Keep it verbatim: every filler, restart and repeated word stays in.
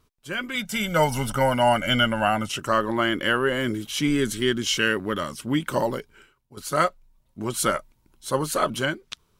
Jen B T knows what's going on in and around the Chicagoland area, and she is here to share it with us. We call it, what's up? What's up? So what's up, Jen?